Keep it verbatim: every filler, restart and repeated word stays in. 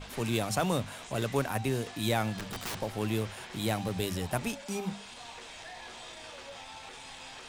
portfolio yang sama, walaupun ada yang portfolio yang berbeza. Tapi im-